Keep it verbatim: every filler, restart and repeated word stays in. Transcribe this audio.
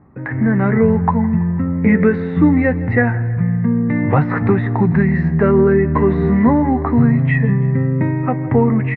Ненароком і без сум'яття вас хтось кудись далеко знову кличе, а поруч